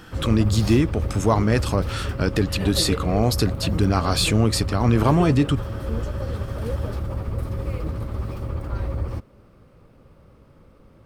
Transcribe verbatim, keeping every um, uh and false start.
On est guidé pour pouvoir mettre euh, tel type de séquence, tel type de narration, et cetera. On est vraiment aidé tout.